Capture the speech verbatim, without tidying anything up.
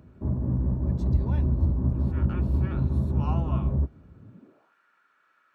What you doing? A swallow.